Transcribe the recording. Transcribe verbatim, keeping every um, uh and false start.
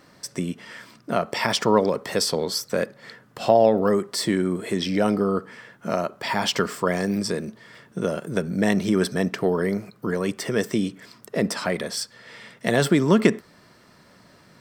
the uh, pastoral epistles that Paul wrote to his younger uh, pastor friends and the, the men he was mentoring, really, Timothy and Titus. And as we look at